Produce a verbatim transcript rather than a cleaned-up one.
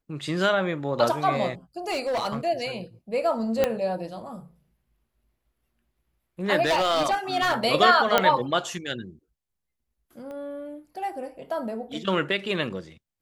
그럼 진 사람이 뭐 아, 나중에 잠깐만. 근데 이거 안 강제 되네. 사귀고. 내가 왜? 문제를 내야 되잖아. 아, 근데 그러니까 내가 이 점이랑 여덟 내가 번 안에 못 너가 맞추면은 음, 그래, 그래. 일단 내볼게. 이 점을 뺏기는 거지.